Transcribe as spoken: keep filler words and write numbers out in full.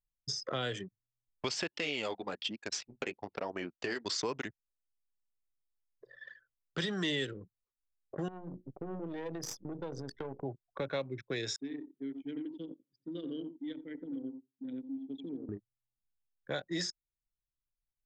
Estágio. Você tem alguma dica assim para encontrar um meio termo sobre? Primeiro, com, com mulheres, muitas vezes que eu, que eu acabo de conhecer, eu geralmente só estendo a mão e aperto a mão, né, como se fosse um homem. Ca- Isso